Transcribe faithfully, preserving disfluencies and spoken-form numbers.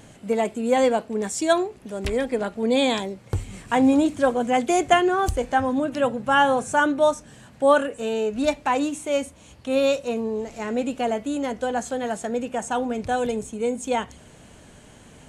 de la actividad de vacunación, donde vieron que vacuné al, al ministro contra el tétanos. Estamos muy preocupados ambos por eh, diez países que en América Latina, en toda la zona de las Américas, ha aumentado la incidencia